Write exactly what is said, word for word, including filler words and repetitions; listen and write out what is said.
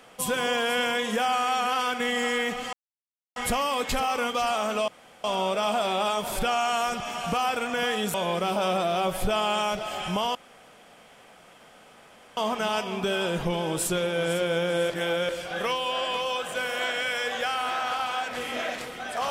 یعنی تا کربلا رفتن بر نیزه رفتن مانند حسین.